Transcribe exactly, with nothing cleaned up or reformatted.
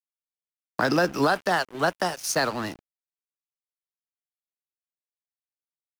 All right, let let that let that settle in.